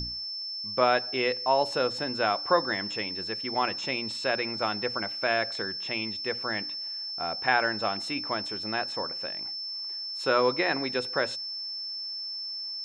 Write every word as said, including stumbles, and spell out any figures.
but it also sends out program changes. If you want to change settings on different effects or change different uh, patterns on sequencers and that sort of thing. So again, we just press